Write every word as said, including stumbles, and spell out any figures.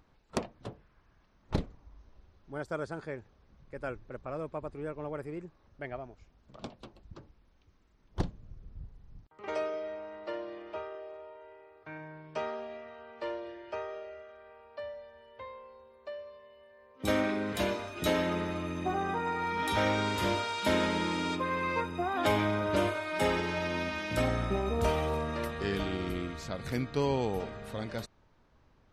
Buenas tardes, Ángel. ¿Qué tal? ¿Preparado para patrullar con la Guardia Civil? Venga, vamos. El sargento Fran Castro